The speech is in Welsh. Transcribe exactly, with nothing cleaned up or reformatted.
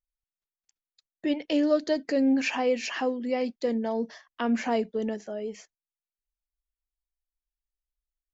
Bu'n aelod o Gynghrair Hawliau Dynol am rai blynyddoedd.